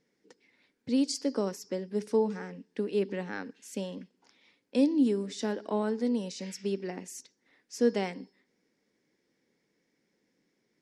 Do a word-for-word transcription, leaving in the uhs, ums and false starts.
Preach the gospel beforehand to Abraham, saying, "In you shall all the nations be blessed." So then,